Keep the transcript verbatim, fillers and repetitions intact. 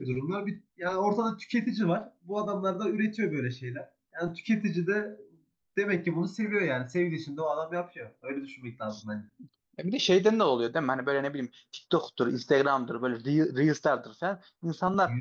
durumlar. Bir, yani ortada tüketici var. Bu adamlar da üretiyor böyle şeyler. Yani tüketici de demek ki bunu seviyor yani. Sevdiği için de o adam yapıyor. Öyle düşünmek lazım bence. E bir de şeyden de oluyor değil mi? Hani böyle ne bileyim TikTok'tur, Instagram'dır, böyle Reels'lerdir falan. İnsanlar